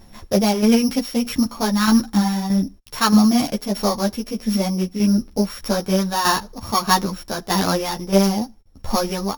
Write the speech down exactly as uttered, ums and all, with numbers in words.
به دلیل اینکه فکر میکنم تمام اتفاقاتی که تو زندگیم افتاده و خواهد افتاد در آینده پایه و